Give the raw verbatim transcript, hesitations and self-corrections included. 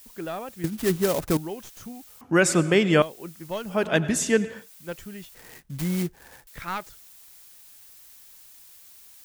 gelabert. Wir sind ja hier auf der Road to WrestleMania und wir wollen heute ein bisschen natürlich die Card